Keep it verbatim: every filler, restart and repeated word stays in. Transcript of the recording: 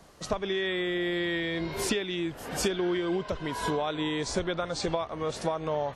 Stavili cijeli, cijelu utakmicu, ali Srbija danas je stvarno